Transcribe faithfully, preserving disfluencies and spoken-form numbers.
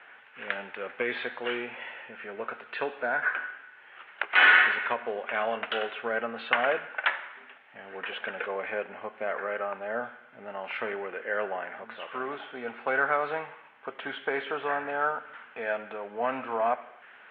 And uh, basically, if you look at the tilt back, there's a couple Allen bolts right on the side. And we're just going to go ahead and hook that right on there. And then I'll show you where the air line hooks up. Screws for the inflator housing. Put two spacers on there and uh, one drop